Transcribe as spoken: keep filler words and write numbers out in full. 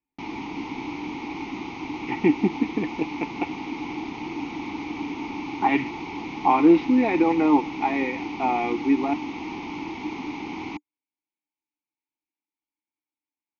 I honestly, I don't know. I uh, we left